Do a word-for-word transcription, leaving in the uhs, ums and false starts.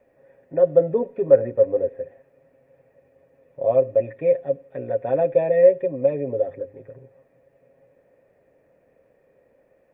न बंदूक की मर्जी पर मुनहसर है, और बल्कि अब अल्लाह ताला कह रहे हैं कि मैं भी मुदाखलत नहीं करूंगा।